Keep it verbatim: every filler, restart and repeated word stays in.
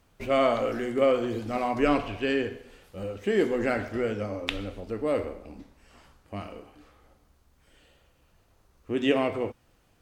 Ça, les gars, dans l'ambiance, tu sais, euh, si, il y a pas de gens qui jouaient dans, dans n'importe quoi. quoi. Enfin, euh, je veux dire encore.